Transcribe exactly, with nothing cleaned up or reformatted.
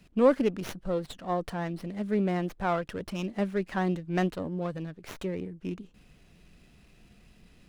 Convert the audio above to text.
Nor could it be supposed at all times in every man's power to attain every kind of mental more than of exterior beauty.